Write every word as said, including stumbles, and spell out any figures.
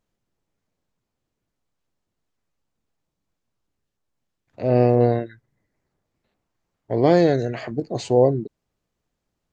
آه والله يعني أنا حبيت أسوان.